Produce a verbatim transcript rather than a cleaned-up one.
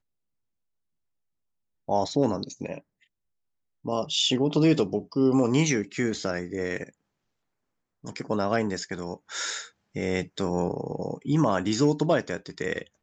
ああ、そうなんですね。まあ、仕事で言うと僕もにじゅうきゅうさいで、まあ結構長いんですけど、えっと、今、リゾートバイトやってて、